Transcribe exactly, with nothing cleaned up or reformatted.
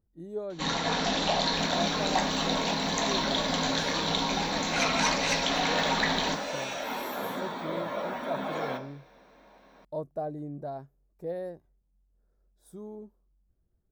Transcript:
Iyo jadi otalinda ke su